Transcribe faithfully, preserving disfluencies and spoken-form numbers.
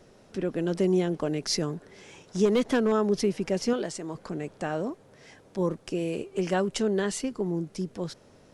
pero que no tenían conexión. Y en esta nueva museïficación las hemos conectado, porque el gaucho nace como un tipo